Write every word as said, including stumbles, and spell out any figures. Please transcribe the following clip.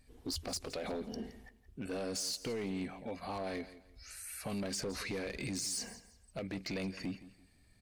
whose passport I hold. The story of how I found myself here is a bit lengthy,